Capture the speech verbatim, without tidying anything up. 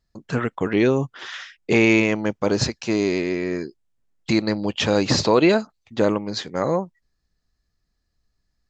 de recorrido. Eh, me parece que tiene mucha historia, ya lo he mencionado.